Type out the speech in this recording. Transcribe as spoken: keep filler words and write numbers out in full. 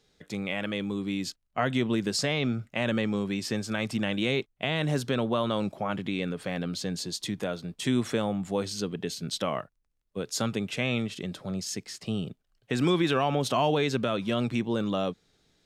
directing anime movies, arguably the same anime movie since nineteen ninety-eight, and has been a well-known quantity in the fandom since his two thousand two film Voices of a Distant Star. But something changed in twenty sixteen. His movies are almost always about young people in love,